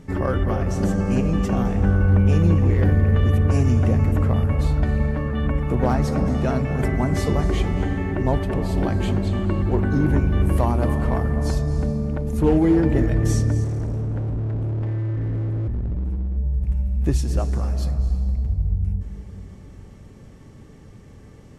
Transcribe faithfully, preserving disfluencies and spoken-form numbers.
Card rises anytime, anywhere, with any deck of cards. The rise can be done with one selection, multiple selections, or even thought of cards. Throw away your gimmicks. This is Uprising.